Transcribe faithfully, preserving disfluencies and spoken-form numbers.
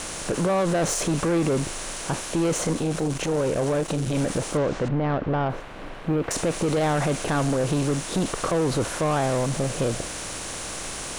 But while thus he brooded, a fierce and evil joy awoke in him at the thought that now at last the expected hour had come where he would heap coals of fire on her head.